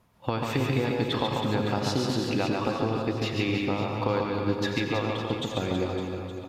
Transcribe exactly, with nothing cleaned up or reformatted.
Häufiger betroffene Rassen sind Labrador Retriever, Golden Retriever und Rottweiler.